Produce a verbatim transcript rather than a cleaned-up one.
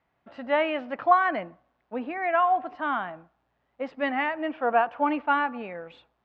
today is declining. We hear it all the time. It's been happening for about twenty-five years.